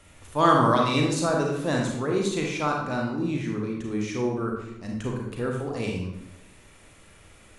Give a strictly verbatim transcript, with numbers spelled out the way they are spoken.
Farmer on the inside of the fence raised his shotgun leisurely to his shoulder and took a careful aim.